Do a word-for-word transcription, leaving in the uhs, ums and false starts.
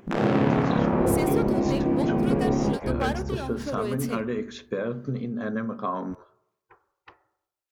সেসোথোতে বক্তৃতার Sie mূলত bereits বারোটি das অংশ রয়েছে। Versammeln alle Experten in einem Raum.